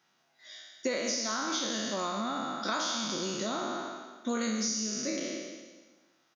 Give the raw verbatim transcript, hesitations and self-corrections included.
Der islamische Reformer Raschid Rida polemisierte